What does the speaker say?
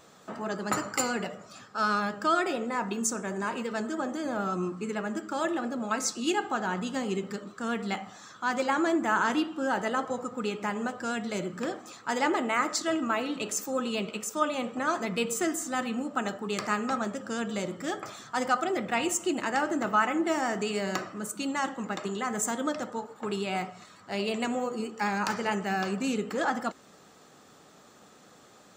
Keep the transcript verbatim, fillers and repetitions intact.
போகிறது வந்து curd. Curd என்ன அப்படின்னு சொல்கிறதுனா இது வந்து வந்து இதில் வந்து கேர்டில் வந்து மாய்ஸ்ட் ஈரப்பதம் அதிகம் இருக்குது கேர்டில். அது இல்லாமல் இந்த அரிப்பு அதெல்லாம் போக்கக்கூடிய தன்மை கேர்டில் இருக்குது. அது இல்லாமல் நேச்சுரல் மைல்ட் எக்ஸ்ஃபோலியன்ட் எக்ஸ்ஃபோலியன்ட்னா இந்த டெட் செல்ஸ்லாம் ரிமூவ் பண்ணக்கூடிய தன்மை வந்து கேர்டில் இருக்குது. அதுக்கப்புறம் இந்த ட்ரை ஸ்கின், அதாவது இந்த வறண்ட ஸ்கின்னாக இருக்கும் பார்த்திங்களா, அந்த சருமத்தை போக்கக்கூடிய எண்ணமும் அதில் அந்த இது இருக்குது. அதுக்கப்புறம்